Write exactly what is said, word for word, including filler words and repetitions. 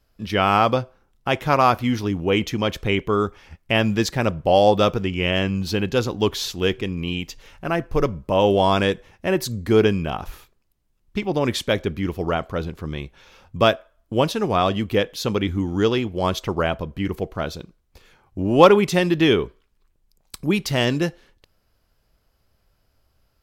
job, I cut off usually way too much paper, and this kind of balled up at the ends, and it doesn't look slick and neat, and I put a bow on it, and it's good enough. People don't expect a beautiful wrap present from me, but once in a while you get somebody who really wants to wrap a beautiful present. What do we tend to do? We tend